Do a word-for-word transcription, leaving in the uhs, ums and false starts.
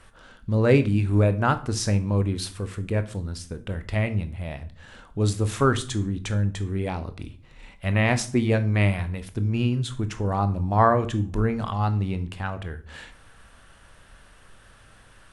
Milady, who had not the same motives for forgetfulness that D'Artagnan had, was the first to return to reality, and asked the young man if the means which were on the morrow to bring on the encounter